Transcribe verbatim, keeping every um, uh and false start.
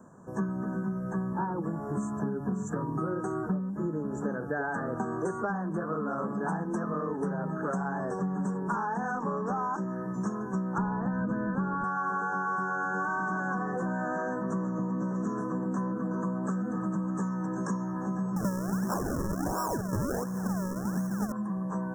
I won't disturb the slumbers of feelings that have died. If I never loved, I never would have cried. I am a rock, I am an island.